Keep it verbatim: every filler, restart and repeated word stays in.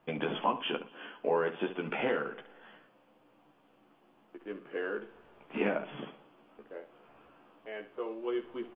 in dysfunction, or it's just impaired. It's impaired? Yes. Okay. And so if we